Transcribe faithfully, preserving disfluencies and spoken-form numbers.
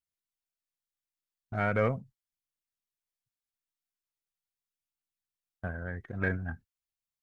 À, đúng. Trời ơi, cái lên à.